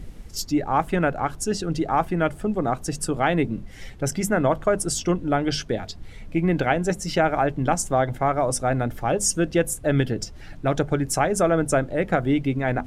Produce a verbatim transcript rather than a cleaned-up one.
die A vierhundertachtzig und die A vierhundertfünfundachtzig zu reinigen. Das Gießener Nordkreuz ist stundenlang gesperrt. Gegen den dreiundsechzig Jahre alten Lastwagenfahrer aus Rheinland-Pfalz wird jetzt ermittelt. Laut der Polizei soll er mit seinem L K W gegen eine